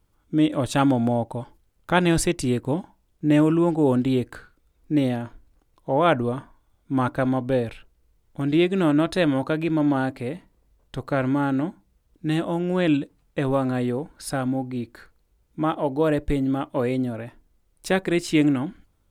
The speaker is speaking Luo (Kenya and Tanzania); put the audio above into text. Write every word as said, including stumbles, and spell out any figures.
mi ochamo moko. Kane osetieko, ne oluongo Ondiek niya, "Owadwa, maka maber." Ondiegno notemo ka gima make, to kar mano ne ong'wel e wang'ayo sa mogik, ma ogore piny ma ohinyore. Chakre chieng'no,